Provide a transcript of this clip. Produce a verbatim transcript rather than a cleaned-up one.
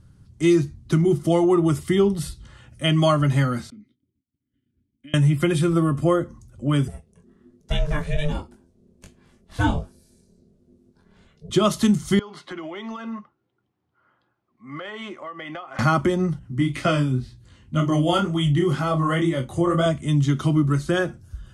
is to move forward with Fields and Marvin Harrison. And he finishes the report with, things are heading up. So, Justin Fields to New England may or may not happen because, number one, we do have already a quarterback in Jacoby Brissett.